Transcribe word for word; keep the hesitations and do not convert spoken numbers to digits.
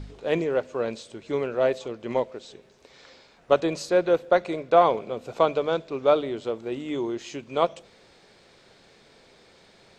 any reference to human rights or democracy. But instead of backing down on the fundamental values of the E U, it should not